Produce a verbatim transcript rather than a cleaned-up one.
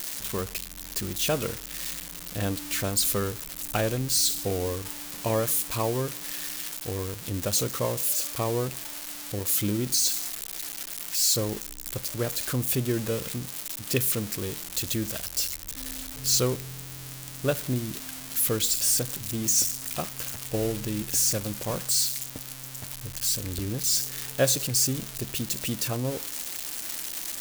network to each other and transfer items or R F power or industrial craft power or fluids. So, but we have to configure them differently to do that. So let me first set these up, all the seven parts, with the seven units. As you can see, the P two P tunnel